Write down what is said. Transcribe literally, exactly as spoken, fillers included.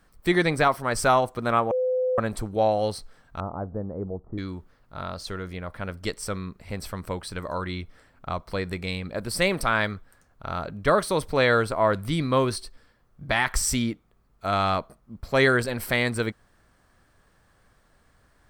figure things out for myself, but then I run into walls. Uh, I've been able to uh, sort of, you know, kind of get some hints from folks that have already uh, played the game. At the same time, uh, Dark Souls players are the most backseat uh, players and fans of it.